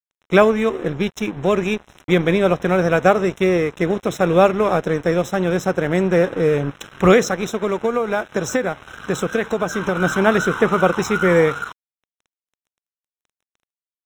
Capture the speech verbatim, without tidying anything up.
Claudio El Vichy Borghi, bienvenido a los Tenores de la Tarde y qué, qué gusto saludarlo a treinta y dos años de esa tremenda eh, proeza que hizo Colo Colo, la tercera de sus tres copas internacionales y usted fue partícipe de,